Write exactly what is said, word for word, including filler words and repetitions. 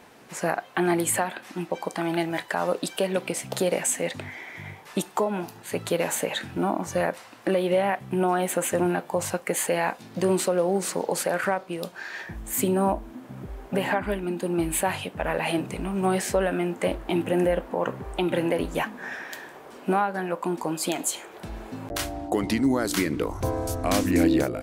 O sea, analizar un poco también el mercado y qué es lo que se quiere hacer y cómo se quiere hacer, ¿no? O sea, la idea no es hacer una cosa que sea de un solo uso o sea rápido, sino dejar realmente un mensaje para la gente, ¿no? No es solamente emprender por emprender y ya. No háganlo con conciencia. Continúas viendo Avia Yala.